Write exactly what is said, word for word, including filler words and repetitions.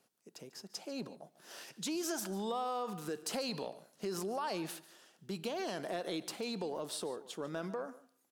It takes a table. Jesus loved the table. His life began at a table of sorts, remember?